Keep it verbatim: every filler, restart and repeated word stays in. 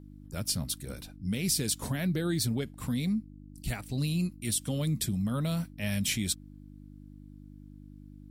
That sounds good. May says cranberries and whipped cream. Kathleen is going to Myrna, and she is